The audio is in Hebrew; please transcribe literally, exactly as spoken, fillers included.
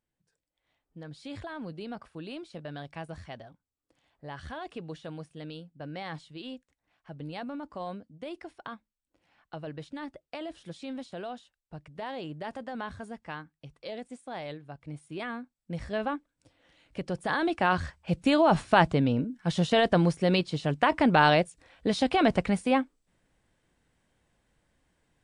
נמשיך לעמודים הכפולים שבמרכז החדר. לאחר הכיבוש המוסלמי במאה השביעית, הבנייה במקום די קפאה. אבל בשנת אלף שלושים ושלוש פקדה רעידת אדמה חזקה את ארץ ישראל והכנסייה נחרבה. כתוצאה מכך התירו הפאטימים, השושלת המוסלמית ששלטה כאן בארץ, לשקם את הכנסייה.